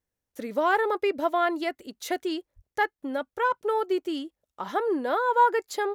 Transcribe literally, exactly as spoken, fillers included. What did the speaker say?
त्रिवारमपि भवान् यत् इच्छति तत् न प्राप्नोदिति अहं न अवागच्छम्।